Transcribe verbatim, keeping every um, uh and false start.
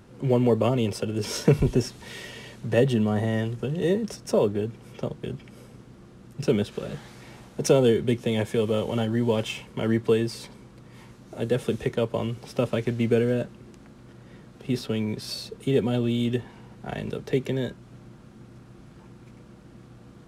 one more Bonnie instead of this this Bedge in my hand. But it's it's all good. It's all good. It's a misplay. That's another big thing I feel about when I rewatch my replays. I definitely pick up on stuff I could be better at. He swings eight at my lead. I end up taking it.